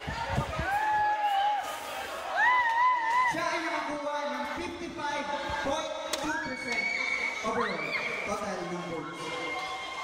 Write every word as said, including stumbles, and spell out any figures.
Siya ay nakakuha ng fifty-five point two percent overall total ng votes.